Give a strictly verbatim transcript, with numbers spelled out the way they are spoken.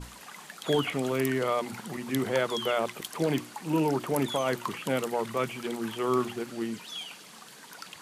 Fortunately, um, we do have about twenty, a little over twenty-five percent of our budget in reserves that we